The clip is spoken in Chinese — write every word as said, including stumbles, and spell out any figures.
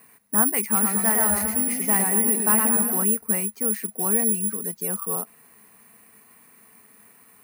南北朝时代到室町时代屡屡发生的国一揆，就是国人领主的结合。